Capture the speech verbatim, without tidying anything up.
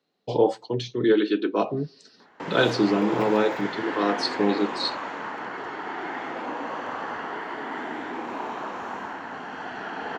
auch auf kontinuierliche Debatten und eine Zusammenarbeit mit dem Ratsvorsitz.